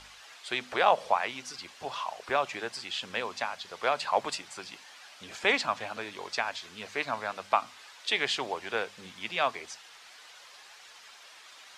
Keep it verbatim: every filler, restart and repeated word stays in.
所以不要怀疑自己不好，不要觉得自己是没有价值的，不要瞧不起自己，你非常非常的有价值，你也非常非常的棒，这个是我觉得你一定要给